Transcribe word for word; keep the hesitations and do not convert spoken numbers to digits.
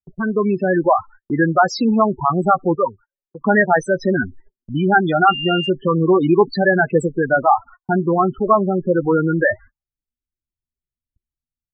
탄도미사일과 이른바 신형 방사포 등 북한의 발사체는 미한 연합 연습 전후로 일곱 차례나 계속되다가 한동안 소강 상태를 보였는데